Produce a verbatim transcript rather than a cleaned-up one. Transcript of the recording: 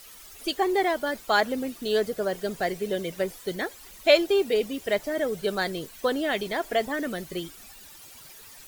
సికందరాబాద్ parliament నియోజకవర్గం పరిధిలో నిర్వహిస్తున్న హెల్దీ బేబీ ప్రచార ఉద్యమాన్ని కొనియాడిన ప్రధానమంత్రి.